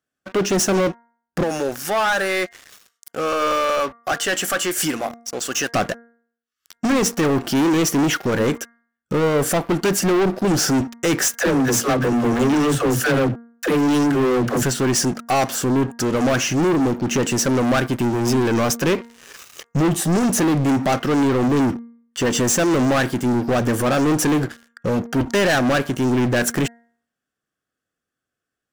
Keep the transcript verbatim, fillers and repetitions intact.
tot ce înseamnă promovare uh, a ceea ce face firma sau societatea. Nu este ok, nu este nici corect. Uh, facultățile oricum sunt extrem de slabe în domeniu, nu se oferă training, uh, profesorii sunt absolut rămași în urmă cu ceea ce înseamnă marketing în zilele noastre. Mulți nu înțeleg din patronii români ceea ce înseamnă marketingul cu adevărat, nu înțeleg uh, puterea marketingului de a-ți crește